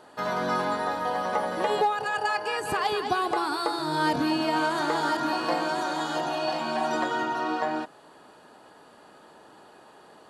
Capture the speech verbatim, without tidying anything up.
মরার আগে সাইবা মারিয়া